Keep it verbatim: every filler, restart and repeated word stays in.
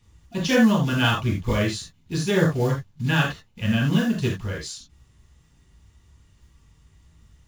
A general monopoly price is therefore not an unlimited price.